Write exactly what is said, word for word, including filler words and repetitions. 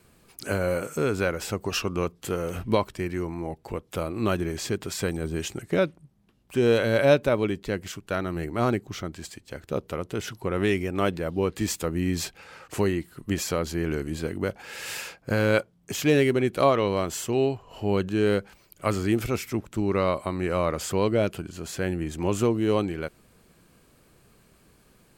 az erre szakosodott baktériumok ott a nagy részét a szennyezésnek el, eltávolítják, és utána még mechanikusan tisztítják, tattalat, és akkor a végén nagyjából tiszta víz folyik vissza az élővizekbe. És lényegében itt arról van szó, hogy az az infrastruktúra, ami arra szolgált, hogy ez a szennyvíz mozogjon, illetve